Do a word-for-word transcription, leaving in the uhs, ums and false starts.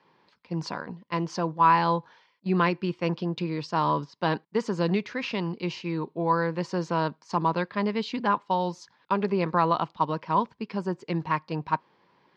concern. And so while you might be thinking to yourselves, but this is a nutrition issue or this is a some other kind of issue that falls under the umbrella of public health because it's impacting pop-